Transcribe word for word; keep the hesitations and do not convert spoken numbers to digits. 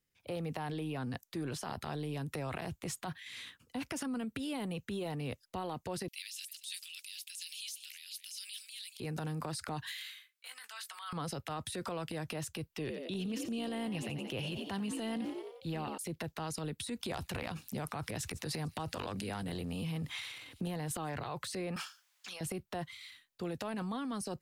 ei mitään liian tylsää tai liian teoreettista. Ehkä semmoinen pieni, pieni pala positiivisesta psykologiasta, sen historiasta. Se on ihan mielenkiintoinen, koska ennen toista maailmansotaa psykologia keskittyi ihmismieleen ja sen kehittämiseen. Ja sitten taas oli psykiatria, joka keskittyi siihen patologiaan, eli niihin mielen sairauksiin. Ja sitten tuli toinen maailmansota